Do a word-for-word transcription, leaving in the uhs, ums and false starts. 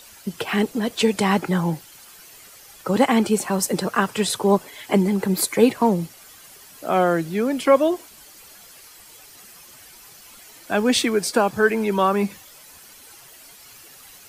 You can't let your dad know. Go to Auntie's house until after school and then come straight home. Are you in trouble? I wish he would stop hurting you, Mommy.